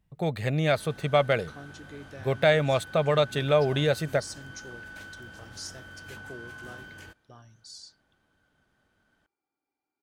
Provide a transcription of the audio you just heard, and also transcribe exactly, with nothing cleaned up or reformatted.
କୁ ଘେନି ଆସୁଥିବା ବେଳେ ଗୋଟାଏ ମସ୍ତବଡ଼ ଚିଲ ଉଡ଼ି ଆସି ତାକୁ